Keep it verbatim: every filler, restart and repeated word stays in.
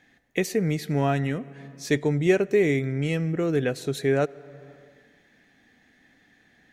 Ese mismo año se convierte en miembro de la Sociedad